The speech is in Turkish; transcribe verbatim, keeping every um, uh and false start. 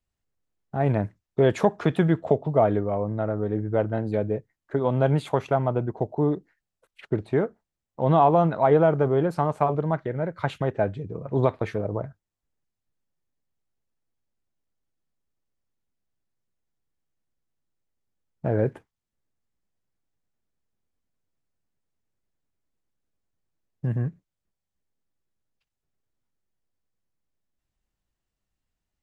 Aynen. Böyle çok kötü bir koku galiba onlara, böyle biberden ziyade. Kö- Onların hiç hoşlanmadığı bir koku çıkartıyor. Onu alan ayılar da böyle sana saldırmak yerine kaçmayı tercih ediyorlar. Uzaklaşıyorlar bayağı. Evet. Hı hı.